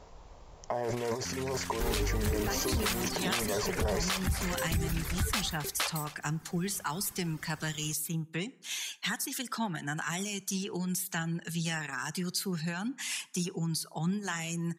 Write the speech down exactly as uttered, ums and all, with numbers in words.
I have never seen her score so Herzlich willkommen zu einem Wissenschaftstalk am Puls aus dem Kabarett Simpel. Herzlich willkommen an alle, die uns dann via Radio zuhören, die uns online